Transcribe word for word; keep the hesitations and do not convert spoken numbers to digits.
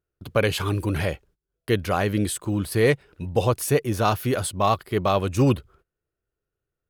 پریشان کن ہے کہ ڈرائیونگ اسکول سے بہت سے اضافی اسباق کے باوجود